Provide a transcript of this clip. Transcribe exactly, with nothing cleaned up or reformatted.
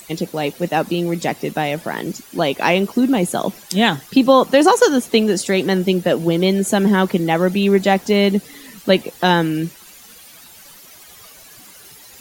romantic life without being rejected by a friend. Like, I include myself. Yeah. People, there's also this thing that straight men think that women somehow can never be rejected. Like, um,